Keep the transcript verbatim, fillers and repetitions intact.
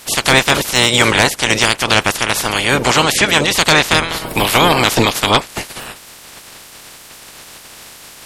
Sur K B F M, c'est Guillaume Blaise, qui est le directeur de la passerelle à Saint-Brieuc. Bonjour monsieur, bienvenue sur K B F M. Bonjour, merci de me recevoir.